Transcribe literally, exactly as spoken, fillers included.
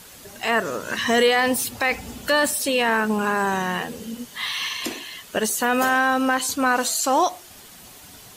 R. Harian Spek Kesiangan bersama Mas Marso